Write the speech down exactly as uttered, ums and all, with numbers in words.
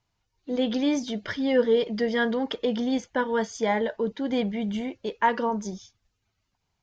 L'église du prieuré devient donc église paroissiale au tout début du et agrandie.